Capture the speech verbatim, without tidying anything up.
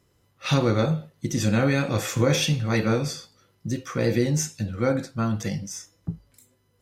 However, it is an area of rushing rivers, deep ravines and rugged mountains.